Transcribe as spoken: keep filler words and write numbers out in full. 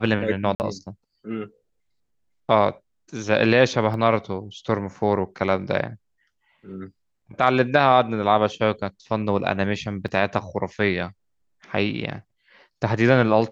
قبل من النوع ده اصلا. امم اه، زي اللي هي شبه ناروتو ستورم فور والكلام ده يعني. امم اتعلمناها قعدنا نلعبها شويه، وكانت فن، والانيميشن بتاعتها خرافيه حقيقي يعني. تحديدا الالت